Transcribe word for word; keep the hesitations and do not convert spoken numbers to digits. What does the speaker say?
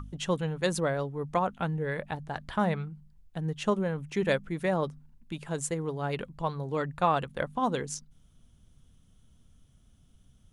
The children of Israel were brought under at that time, and the children of Judah prevailed because they relied upon the Lord God of their fathers.